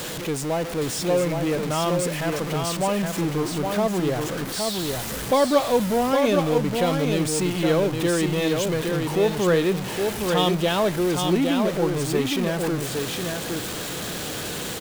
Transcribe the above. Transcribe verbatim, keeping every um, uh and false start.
is likely slowing Vietnam's African swine fever recovery efforts. Barbara O'Brien will become the new C E O of Dairy Management Incorporated. Tom Gallagher is leading the organization after